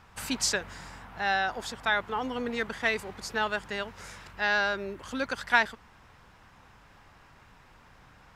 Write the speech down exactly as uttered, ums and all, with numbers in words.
fietsen uh, of zich daar op een andere manier begeven op het snelwegdeel. Uh, gelukkig krijgen we